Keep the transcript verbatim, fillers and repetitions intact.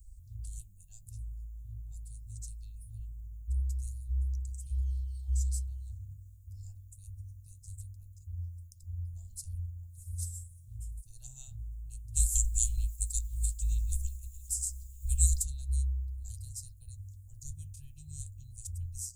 कि ये मेरा भी बाकी नीचे के लेवल टूटते हैं तो फिर हमें कोशिश रहना है बाजार के तेजी के प्रति, तो डाउन साइड ओपन हो सकती है। तो रहा निफ्टी और बैंक निफ्टी का वीकली लेवल एनालिसिस। वीडियो अच्छा लगी तो लाइक एंड शेयर करें, और जो भी ट्रेडिंग या इन्वेस्टमेंट